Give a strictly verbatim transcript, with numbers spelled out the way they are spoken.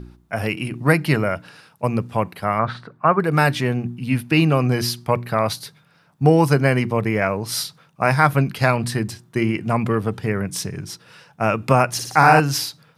a regular on the podcast. I would imagine you've been on this podcast more than anybody else. I haven't counted the number of appearances, uh, but as